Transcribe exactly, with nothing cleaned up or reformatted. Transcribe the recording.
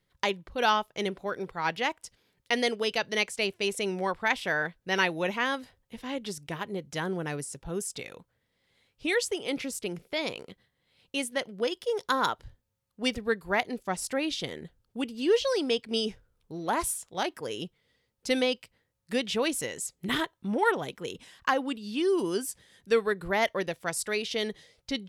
I'd put off an important project and then wake up the next day facing more pressure than I would have if I had just gotten it done when I was supposed to. Here's the interesting thing, is that waking up with regret and frustration would usually make me less likely to make good choices, not more likely. I would use the regret or the frustration to